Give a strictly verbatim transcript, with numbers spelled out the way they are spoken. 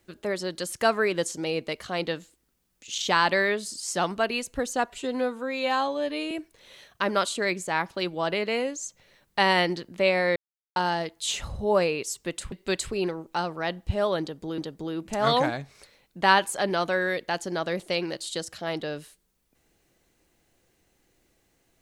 there's a discovery that's made that kind of shatters somebody's perception of reality. I'm not sure exactly what it is. And there's a choice between between a red pill and a blue and a blue pill. Okay. That's another that's another thing that's just kind of